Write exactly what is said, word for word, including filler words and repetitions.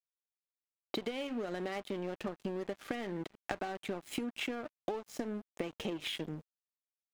Today we'll imagine you're talking with a friend about your future awesome vacation.